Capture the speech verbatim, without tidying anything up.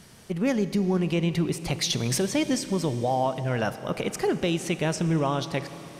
I really do want to get into is texturing. So say this was a wall in our level. Okay, it's kind of basic, it has some mirage text.